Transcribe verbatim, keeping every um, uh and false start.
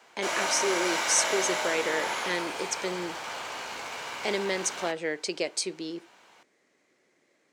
an absolutely exquisite writer, and it's been an immense pleasure to get to be